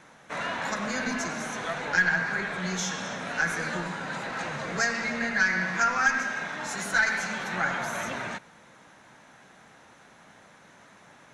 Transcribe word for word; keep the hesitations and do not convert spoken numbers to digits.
communities and a great nation as a whole. When women are empowered, society thrives.